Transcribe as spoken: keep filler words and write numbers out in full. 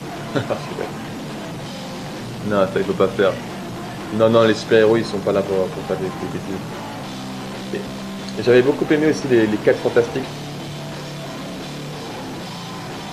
Non, ça il faut pas faire. Non, non, les super-héros ils sont pas là pour, pour faire des, des bêtises. Et, et j'avais beaucoup aimé aussi les, les quatre fantastiques.